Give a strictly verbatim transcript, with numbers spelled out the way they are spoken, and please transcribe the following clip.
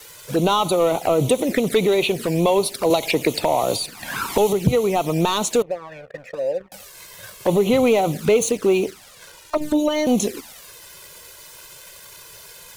The knobs are a different configuration from most electric guitars. Over here we have a master volume control. Over here we have basically a blend